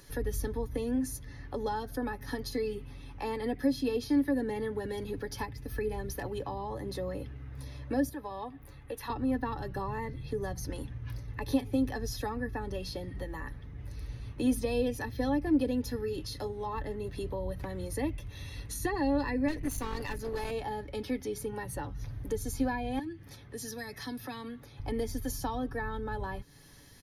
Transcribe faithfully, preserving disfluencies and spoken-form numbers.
for the simple things, a love for my country, and an appreciation for the men and women who protect the freedoms that we all enjoy. Most of all, it taught me about a God who loves me. I can't think of a stronger foundation than that. These days, I feel like I'm getting to reach a lot of new people with my music, so I wrote the song as a way of introducing myself. This is who I am, this is where I come from, and this is the solid ground my life